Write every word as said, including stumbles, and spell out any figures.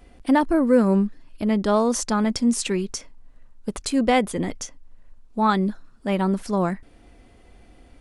An upper room in a dull Stoniton street, with two beds in it, one laid on the floor.